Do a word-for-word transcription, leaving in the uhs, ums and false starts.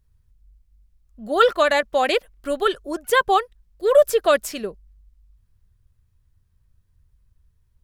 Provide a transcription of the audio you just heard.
গোল করার পরের প্রবল উদযাপন কুরুচিকর ছিল।